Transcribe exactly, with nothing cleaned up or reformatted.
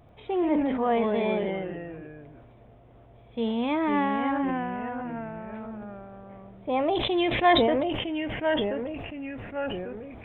Flushing the toilet. Sam. Sammy, can you flush Sammy, the... Can you flush Sammy, the... can you flush Sammy, the...